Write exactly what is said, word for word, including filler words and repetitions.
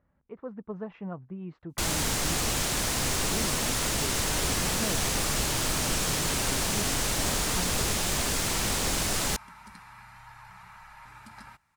It was the possession of these two kinds of people.